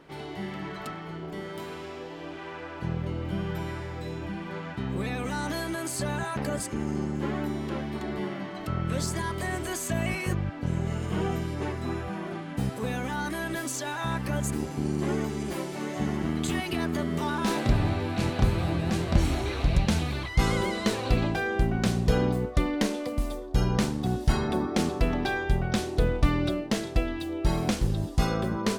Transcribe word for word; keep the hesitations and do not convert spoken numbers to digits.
We're running in circles. There's nothing to say. We're running in circles. Drink at the bar.